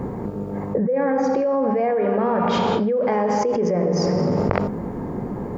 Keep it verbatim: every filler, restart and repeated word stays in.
There are still very much U S citizens